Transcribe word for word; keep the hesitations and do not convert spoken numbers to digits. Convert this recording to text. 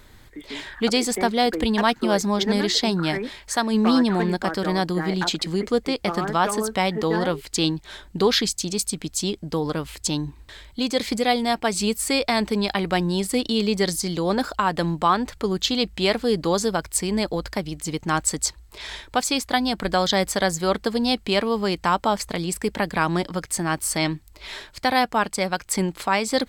Людей заставляют принимать невозможные решения. Самый минимум, на который надо увеличить выплаты, это двадцать пять долларов в день, до шестьдесят пять долларов в день. Лидер федеральной оппозиции Энтони Альбанизе и лидер «Зеленых» Адам Банд получили первые дозы вакцины от ковид девятнадцать. По всей стране продолжается развертывание первого этапа австралийской программы вакцинации. Вторая партия вакцин Pfizer